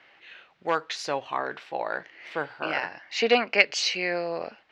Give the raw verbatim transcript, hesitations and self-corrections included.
worked so hard for, for her. Yeah. She didn't get to